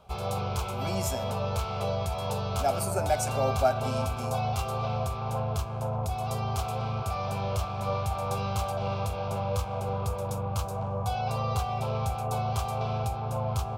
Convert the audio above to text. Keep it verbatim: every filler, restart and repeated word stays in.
reason. Now this was in Mexico, but the, the